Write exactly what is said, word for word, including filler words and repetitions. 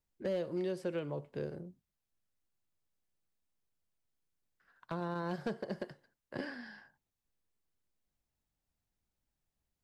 네, 음료수를 먹든. 아,